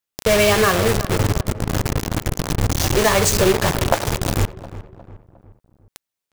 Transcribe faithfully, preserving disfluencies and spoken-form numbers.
தேவையான அளவு இதை அடிச்சுக்கணும்.